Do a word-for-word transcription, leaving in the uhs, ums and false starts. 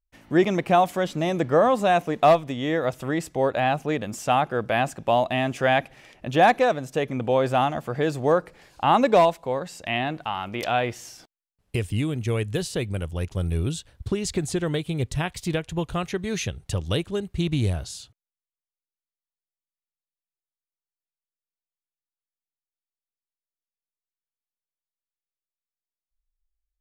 Regan McElfresh named the Girls Athlete of the Year, a three-sport athlete in soccer, basketball, and track. And Jack Evans taking the boys' honor for his work on the golf course and on the ice. If you enjoyed this segment of Lakeland News, please consider making a tax-deductible contribution to Lakeland P B S.